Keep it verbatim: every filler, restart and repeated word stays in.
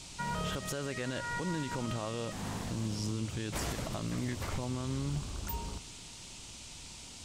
Schreibt sehr, sehr gerne unten in die Kommentare. Dann sind wir jetzt hier angekommen.